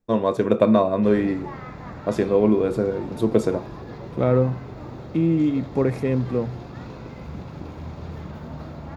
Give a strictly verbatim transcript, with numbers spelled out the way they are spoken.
normal, siempre están nadando y haciendo boludeces en su pecera. Claro. Y, por ejemplo,